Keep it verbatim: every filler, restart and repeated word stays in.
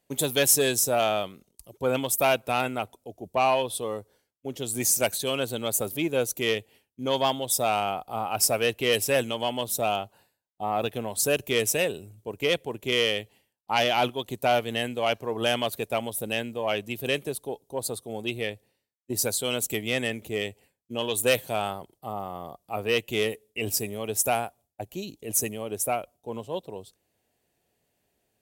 Muchas veces um, podemos estar tan ocupados o muchas distracciones en nuestras vidas que no vamos a, a, a saber qué es Él, no vamos a, a reconocer qué es Él. ¿Por qué? Porque hay algo que está viniendo, hay problemas que estamos teniendo, hay diferentes co- cosas, como dije, distracciones que vienen que no los deja uh, a ver que el Señor está aquí, el Señor está con nosotros.